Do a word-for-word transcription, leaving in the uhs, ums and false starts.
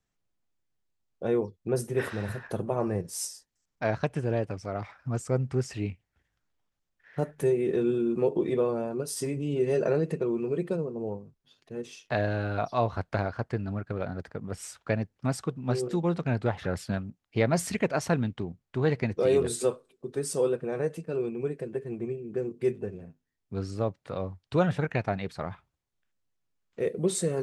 ايوه، ماس دي رخمه، انا خدت اربعه ماس. آه، خدت ثلاثة بصراحة، بس واحد اتنين تلاتة. خدت الم... يبقى ماس ثري دي هي الاناليتيكال والنوميريكال ولا ما خدتهاش؟ اه اه خدتها، خدت النمركب الاناليتيكال، بس كانت ماس كنت ماس اتنين برضه كانت وحشة، بس هي ماس تلاتة كانت اسهل من اتنين. اتنين هي اللي كانت ايوه تقيلة. بالظبط، كنت لسه اقول لك الاناليتيكال والنوميريكال ده كان جميل جامد جدا يعني. بالظبط اه. اتنين انا مش فاكر كانت عن ايه بصراحة. إيه، بص، هي